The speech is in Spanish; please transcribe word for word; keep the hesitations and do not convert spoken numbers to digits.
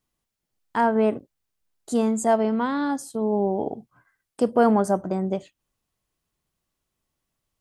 A ver, ¿quién sabe más o qué podemos aprender?